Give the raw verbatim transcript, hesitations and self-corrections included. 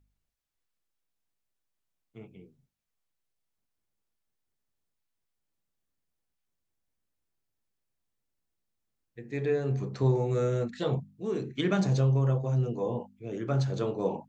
Ừ, ừ. 애들은 보통은 그냥 뭐 일반 자전거라고 하는 거, 그냥 일반 자전거